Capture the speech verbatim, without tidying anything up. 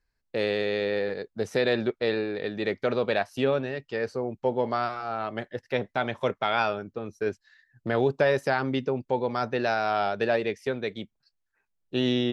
eh, de ser el, el- el director de operaciones, que eso un poco más, me- es que está mejor pagado. Entonces, me gusta ese ámbito un poco más de la, de la dirección de equipo.